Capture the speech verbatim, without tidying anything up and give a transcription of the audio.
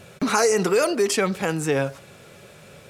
High-End-Röhrenbildschirmfernseher.